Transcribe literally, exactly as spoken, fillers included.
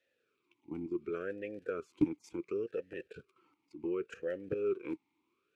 When the blinding dusk had settled a bit, the boy trembled and